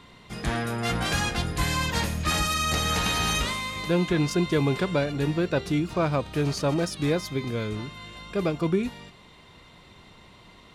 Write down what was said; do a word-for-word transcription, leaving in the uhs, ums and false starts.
Đăng Trình xin chào mừng các bạn đến với tạp chí khoa học trên sóng ét bê ét Việt ngữ. Các bạn có biết